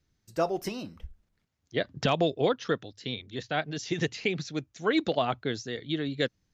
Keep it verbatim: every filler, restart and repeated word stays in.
double teamed. Yeah, double or triple teamed. You're starting to see the teams with three blockers there. You know, you got